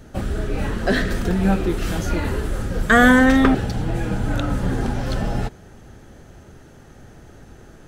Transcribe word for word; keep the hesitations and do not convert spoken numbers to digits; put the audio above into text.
Then you have to translate it. Um.